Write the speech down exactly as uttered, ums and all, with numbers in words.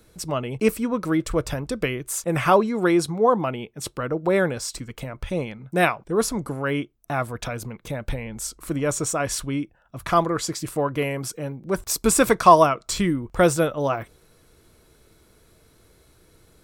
money if you agree to attend debates, and how you raise more money and spread awareness to the campaign. Now, there were some great advertisement campaigns for the S S I suite of Commodore sixty-four games, and with specific call out to President-elect